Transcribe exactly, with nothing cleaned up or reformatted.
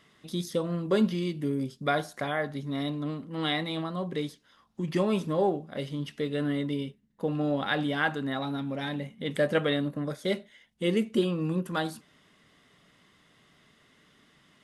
que são bandidos, bastardos, né? Não, não é nenhuma nobreza. O Jon Snow, a gente pegando ele como aliado, né, lá na muralha, ele tá trabalhando com você, ele tem muito mais